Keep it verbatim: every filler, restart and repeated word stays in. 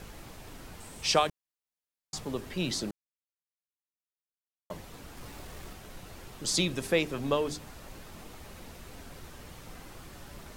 Shot the gospel of peace and receive the faith of Moses.